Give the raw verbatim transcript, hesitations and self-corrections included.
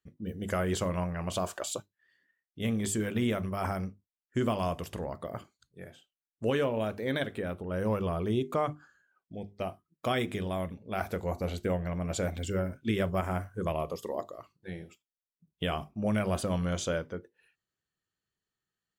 mikä on isoin ongelma safkassa. Jengi syö liian vähän hyvälaatuista ruokaa. Yes. Voi olla, että energiaa tulee joillain liikaa, mutta kaikilla on lähtökohtaisesti ongelmana se, että ne syö liian vähän hyvälaatuista ruokaa. Niin just. Ja monella se on myös se, että